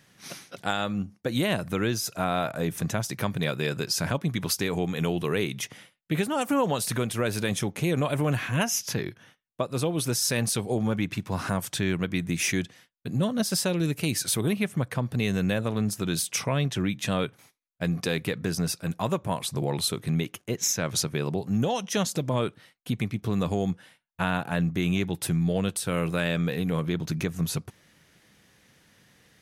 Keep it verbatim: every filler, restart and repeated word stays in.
um, but yeah, there is uh, a fantastic company out there that's helping people stay at home in older age, because not everyone wants to go into residential care. Not everyone has to. But there's always this sense of, oh, maybe people have to, or maybe they should, but not necessarily the case. So we're going to hear from a company in the Netherlands that is trying to reach out and uh, get business in other parts of the world so it can make its service available, not just about keeping people in the home uh, and being able to monitor them, you know, be able to give them support.